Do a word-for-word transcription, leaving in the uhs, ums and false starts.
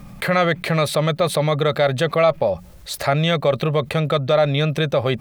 ରକ୍ଷଣାବେକ୍ଷଣ ସमेତ ସମଗ୍ର କାର୍ଯ୍ୟକଳାପ ସ୍ଥାନୀୟ କର୍ତ୍ତୃପକ୍ଷଙ୍କ ଦ୍ୱାରା ନିୟନ୍ତ୍ରିତ ହୋଇଥାଏ।